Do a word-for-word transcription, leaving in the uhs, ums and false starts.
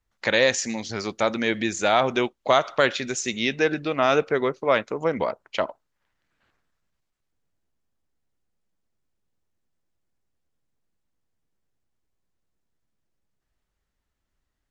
acréscimo, uns resultados meio bizarro. Deu quatro partidas seguidas, ele do nada pegou e falou: ah, então eu vou embora. Tchau.